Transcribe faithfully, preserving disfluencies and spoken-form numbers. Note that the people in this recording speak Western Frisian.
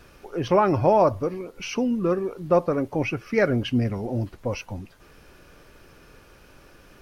is lang hâldber sûnder dat der in konservearringsmiddel oan te pas komt.